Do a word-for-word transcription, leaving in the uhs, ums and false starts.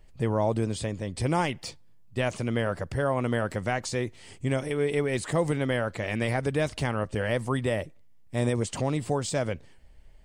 They were all doing the same thing. Tonight, death in America, peril in America, vaccine. You know, it, it, it's COVID in America, and they had the death counter up there every day, and it was twenty-four seven.